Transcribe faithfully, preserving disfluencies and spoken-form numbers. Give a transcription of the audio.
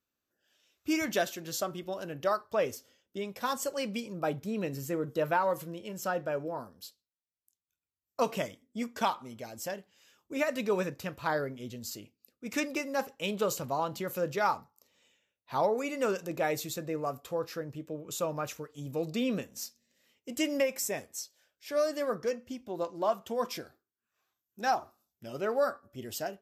Peter gestured to some people in a dark place, being constantly beaten by demons as they were devoured from the inside by worms. Okay, you caught me, God said. We had to go with a temp hiring agency. We couldn't get enough angels to volunteer for the job. How are we to know that the guys who said they loved torturing people so much were evil demons? It didn't make sense. Surely there were good people that loved torture. No, no there weren't, Peter said.